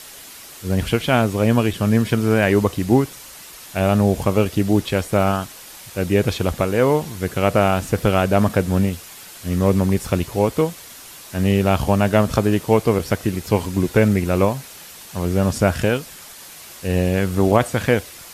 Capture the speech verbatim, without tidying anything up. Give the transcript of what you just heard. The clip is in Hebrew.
אז אני חושב שהזרעים הראשונים של זה היו בקיבוץ. היה לנו חבר קיבוץ שעשה את הדיאטה של הפלאו, וקרא את הספר האדם הקדמוני. אני מאוד ממליץ לך לקרוא אותו. אני לאחרונה גם התחלתי לקרוא אותו, והפסקתי לצרוך גלוטן בגללו, אבל זה נושא אחר. והוא רץ יחף.